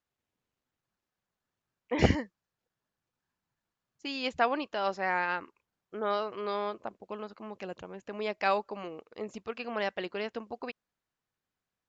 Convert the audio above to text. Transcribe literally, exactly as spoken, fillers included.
Sí, está bonita, o sea, no, no, tampoco no es como que la trama esté muy a cabo como en sí, porque como la película ya está un poco